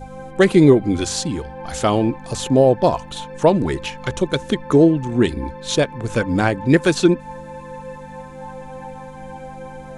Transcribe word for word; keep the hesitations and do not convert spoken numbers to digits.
Breaking open the seal, I found a small box, from which I took a thick gold ring set with a magnificent